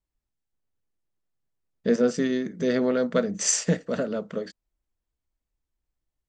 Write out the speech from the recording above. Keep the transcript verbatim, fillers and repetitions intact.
Esa sí, dejémosla en paréntesis para la próxima.